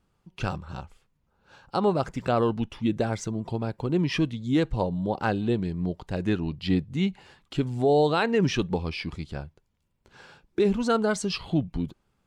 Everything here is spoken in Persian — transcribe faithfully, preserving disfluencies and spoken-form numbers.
کم حرف. اما وقتی قرار بود توی درسمون کمک کنه میشد یه پا معلم مقتدر و جدی که واقعا نمیشد باهاش شوخی کرد. بهروز هم درسش خوب بود،